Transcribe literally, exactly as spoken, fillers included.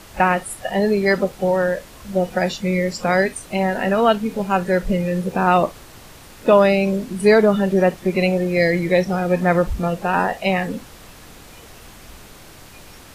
that's the end of the year before the fresh new year starts. And I know a lot of people have their opinions about going zero to one hundred at the beginning of the year. You guys know I would never promote that. And